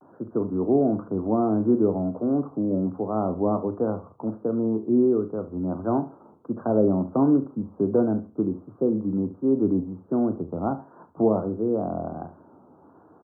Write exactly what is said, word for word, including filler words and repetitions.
Futur Bureau, on prévoit un lieu de rencontre où on pourra avoir auteurs confirmés et auteurs émergents qui travaillent ensemble, qui se donnent un petit peu les ficelles du métier, de l'édition, et cetera, pour arriver à,